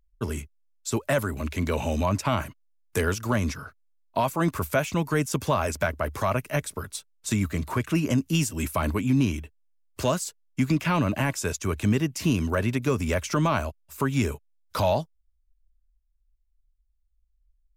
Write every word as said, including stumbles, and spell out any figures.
early so everyone can go home on time. There's Grainger, offering professional-grade supplies backed by product experts so you can quickly and easily find what you need. Plus, you can count on access to a committed team ready to go the extra mile for you. Call